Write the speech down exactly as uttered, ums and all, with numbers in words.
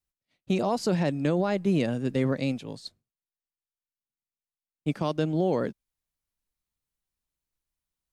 He also had no idea that they were angels. He called them Lord.